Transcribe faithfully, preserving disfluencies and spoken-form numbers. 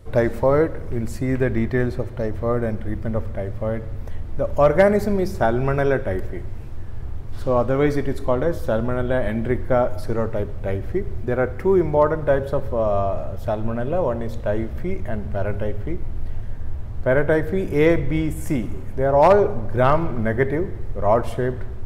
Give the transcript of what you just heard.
Typhoid, we'll see the details of typhoid and treatment of typhoid. The organism is Salmonella typhi. So otherwise it is called as Salmonella enterica serotype typhi. There are two important types of uh, Salmonella. One is typhi and paratyphi. Paratyphi A, B, C, they are all gram negative, rod shaped,